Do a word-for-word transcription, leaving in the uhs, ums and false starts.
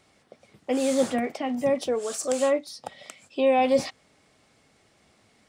And these are dirt tag darts or whistler darts. Here I just